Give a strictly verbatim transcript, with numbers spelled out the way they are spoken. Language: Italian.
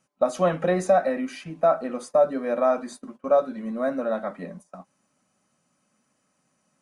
La sua impresa è riuscita e lo stadio verrà ristrutturato diminuendone la capienza.